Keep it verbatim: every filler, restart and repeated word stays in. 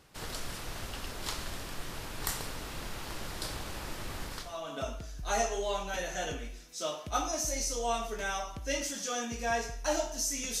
Oh, I'm done. I have a long night ahead of me. So I'm going to say so long for now. Thanks for joining me, guys. I hope to see you soon.